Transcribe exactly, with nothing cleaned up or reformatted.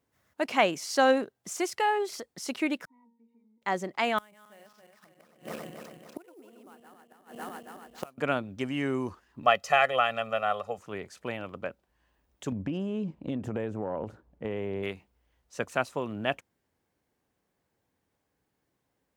Okay, so Cisco's security as an A I company. What do you mean by that? So I'm going to give you my tagline, and then I'll hopefully explain it a bit. To be, in today's world, a successful network